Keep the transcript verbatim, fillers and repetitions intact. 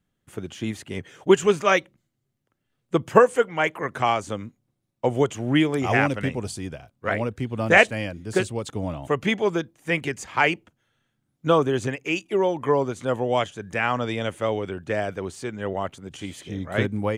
for the Chiefs game, which was like the perfect microcosm of what's really I happening. I wanted people to see that. Right? I wanted people to understand that, this is what's going on. For people that think it's hype, no, there's an eight-year-old girl that's never watched a down of the N F L with her dad that was sitting there watching the Chiefs game, right? She couldn't wait.